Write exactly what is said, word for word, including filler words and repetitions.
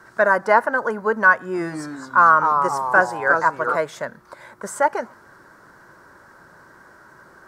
But I definitely would not use um, this fuzzier, fuzzier application. The second